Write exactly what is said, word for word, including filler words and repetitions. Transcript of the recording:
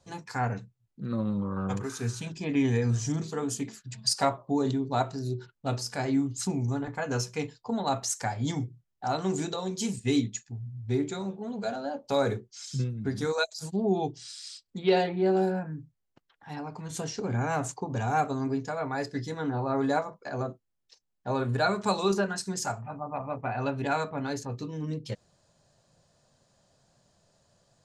na cara. Não. A professora, sem querer, eu juro pra você que tipo, escapou ali o lápis, o lápis caiu, chumbou na cara dela. Só que como o lápis caiu, ela não viu de onde veio, tipo, veio de algum lugar aleatório, porque Hum. o lápis voou. E aí ela, aí ela começou a chorar, ficou brava, não aguentava mais, porque, mano, ela olhava, ela, ela virava pra lousa, nós começava, vá, vá, vá, vá, vá. Ela virava pra nós, tava todo mundo inquieto.